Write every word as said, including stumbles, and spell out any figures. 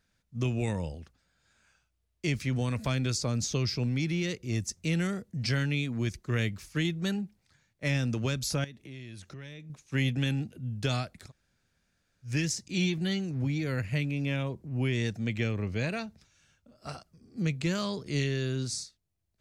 the world. If you want to find us on social media, it's Inner Journey with Greg Friedman, and the website is greg friedman dot com. This evening, we are hanging out with Miguel Rivera. Uh, Miguel is